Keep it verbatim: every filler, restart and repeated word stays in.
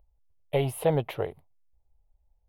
asymmetry